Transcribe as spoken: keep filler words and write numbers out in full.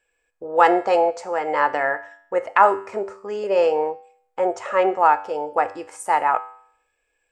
one thing to another without completing and time blocking what you've set out.